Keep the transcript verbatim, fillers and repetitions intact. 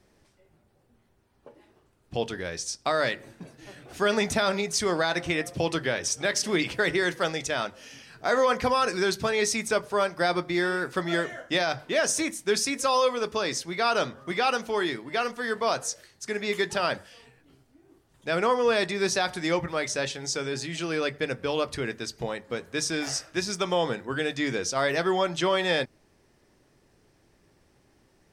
Poltergeists. All right. Friendly Town needs to eradicate its poltergeists. Next week, right here at Friendly Town. Everyone, come on. There's plenty of seats up front. Grab a beer from your... Yeah, yeah, seats. There's seats all over the place. We got them. We got them for you. We got them for your butts. It's going to be a good time. Now, normally I do this after the open mic session, so there's usually like been a build-up to it at this point, but this is this is the moment. We're going to do this. All right, everyone, join in.